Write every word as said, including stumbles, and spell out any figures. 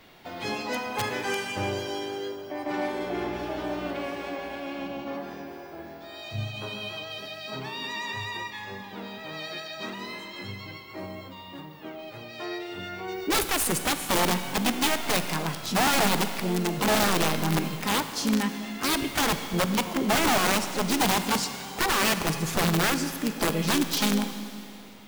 Nesta sexta-feira, a Biblioteca Latino-Americana do Memorial da América Latina abre para o público uma mostra de livros com obras do famoso escritor argentino